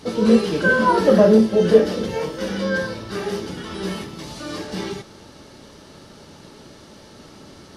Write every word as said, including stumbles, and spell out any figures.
Tumikil. Ano ba yung puber?